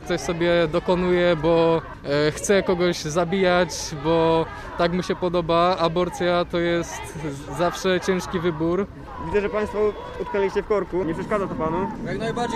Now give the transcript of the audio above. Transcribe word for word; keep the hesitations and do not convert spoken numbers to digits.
Coś sobie dokonuje, bo chce kogoś zabijać, bo tak mu się podoba. Aborcja to jest zawsze ciężki wybór. Widzę, że Państwo utknęliście w korku. Nie przeszkadza to Panu? Jak najbardziej.